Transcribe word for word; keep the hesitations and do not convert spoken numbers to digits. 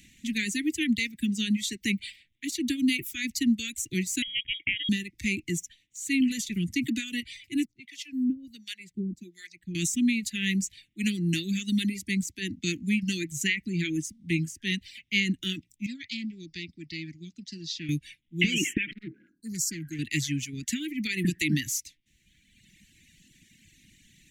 You guys, every time David comes on, you should think, I should donate five, ten bucks, or automatic pay is seamless. You don't think about it. And it's because you know the money's going to a worthy cause. So many times we don't know how the money's being spent, but we know exactly how it's being spent. And um, your annual banquet, David, welcome to the show. Was, it was so good as usual. Tell everybody what they missed.